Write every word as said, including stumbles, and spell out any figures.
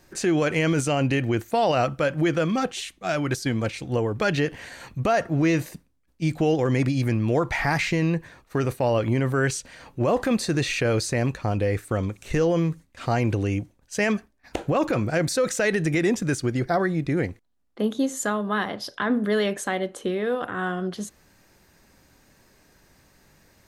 to what Amazon did with Fallout, but with a much, I would assume, much lower budget, but with equal or maybe even more passion for the Fallout universe. Welcome to the show, Sam Conde from Kill 'Em Kindly. Sam, welcome. I'm so excited to get into this with you. How are you doing? Thank you so much. I'm really excited too. Um, just